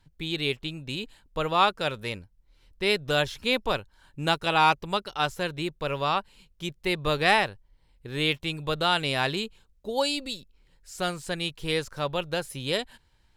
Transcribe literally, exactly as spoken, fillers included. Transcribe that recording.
T R P rating दी परवाह् करदे न ते दर्शकें पर नकारात्मक असर दी परवाह् कीते बगैर रेटिंग बधाने आह्‌ली कोई बी सनसनीखेज खबर दस्सियै